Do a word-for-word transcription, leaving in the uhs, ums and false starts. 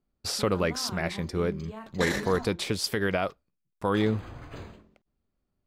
sort of like smash into it and wait for it to just figure it out for you.